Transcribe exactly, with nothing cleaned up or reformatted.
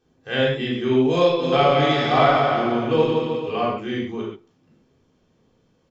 And if you work lovely hard, you look lovely good.